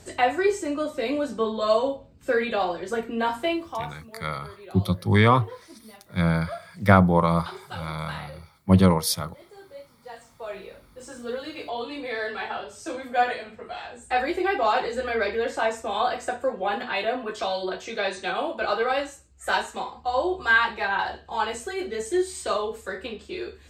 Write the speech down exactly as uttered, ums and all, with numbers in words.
Every single thing was below thirty dollars. Like nothing cost more than thirty dollars. Kutatója, Gábor a Magyarországon. This is literally the only mirror in my house, so we've got to improvise. Everything I bought is in my regular size small, except for one item, which I'll let you guys know, but otherwise, size small. Oh my god. Honestly, this is so freaking cute.